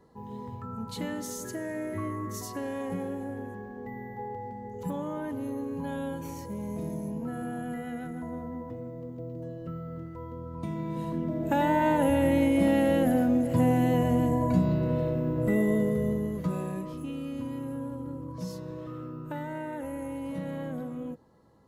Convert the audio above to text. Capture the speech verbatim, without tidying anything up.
Just answer, wanting nothing now. I am head over heels. I am